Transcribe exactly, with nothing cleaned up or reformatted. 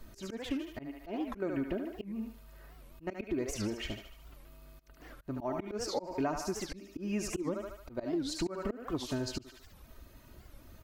direction and n kilonewton in negative x direction. The modulus of elasticity E is given, the value is two hundred cross ten to